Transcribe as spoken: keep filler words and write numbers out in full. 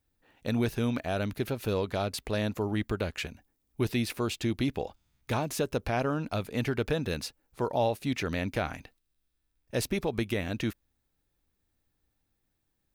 and with whom Adam could fulfill God's plan for reproduction. With these first two people, God set the pattern of interdependence for all future mankind. As people began to